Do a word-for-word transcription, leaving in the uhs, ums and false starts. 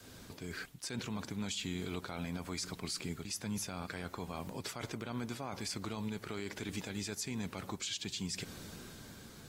Centrum Aktywności Lokalnej na Wojska Polskiego i stanica kajakowa. Otwarte Bramy dwa to jest ogromny projekt rewitalizacyjny Parku Przyszczecińskiego.